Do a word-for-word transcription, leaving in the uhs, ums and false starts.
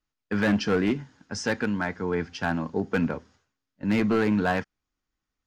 Eventually, a second microwave channel opened up, enabling live